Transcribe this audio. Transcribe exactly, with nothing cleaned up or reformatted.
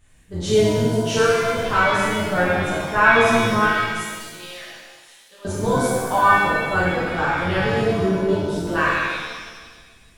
The gin, the church, the palace, and the gardens, a thousand monkeys into the air. There was most awful thunderclap, and everything grew inky black.